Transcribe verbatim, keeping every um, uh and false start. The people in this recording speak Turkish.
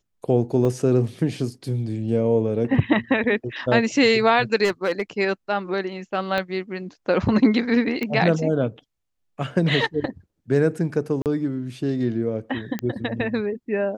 Kol kola sarılmışız tüm dünya olarak. Evet. Hani şey vardır ya, böyle kağıttan böyle insanlar birbirini tutar. Onun gibi bir Aynen gerçek. aynen. Aynen şey, Bennett'in kataloğu gibi bir şey geliyor aklıma gözümün önüne. Evet ya.